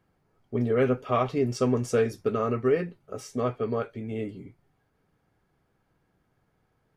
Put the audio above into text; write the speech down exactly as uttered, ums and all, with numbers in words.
When you're at a party and someone says banana bread, a sniper might be near you.